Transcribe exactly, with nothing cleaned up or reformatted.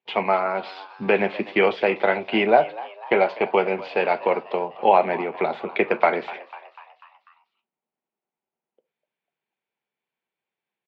mucho más beneficiosa y tranquila que las que pueden ser a corto o a medio plazo. ¿Qué te parece?